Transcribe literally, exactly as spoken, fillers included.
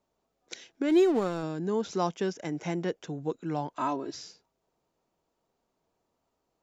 Many were no slouches and tended to work long hours.